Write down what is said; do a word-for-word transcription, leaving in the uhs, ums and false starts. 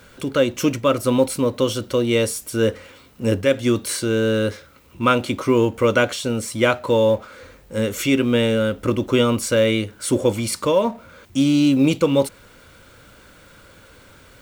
Tutaj czuć bardzo mocno to, że to jest debiut Monkey Crew Productions jako firmy produkującej słuchowisko i mi to mocno